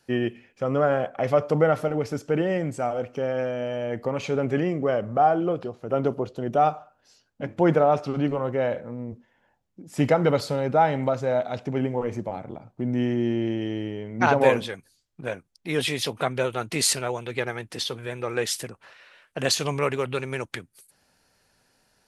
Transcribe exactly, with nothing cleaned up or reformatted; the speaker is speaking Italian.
Sì, secondo me hai fatto bene a fare questa esperienza perché conoscere tante lingue è bello, ti offre tante opportunità e poi tra l'altro dicono che mh, si cambia personalità in base al tipo di lingua che si parla. Quindi Ah, vero, sì, diciamo, vero. Io ci sono cambiato tantissimo da quando chiaramente sto vivendo all'estero. Adesso non me lo ricordo nemmeno più.